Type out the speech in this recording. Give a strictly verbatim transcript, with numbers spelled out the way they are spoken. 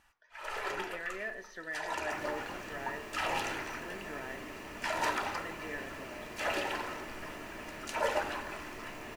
The area is surrounded by Bowden Drive, Swin Drive, and Mandara Drive.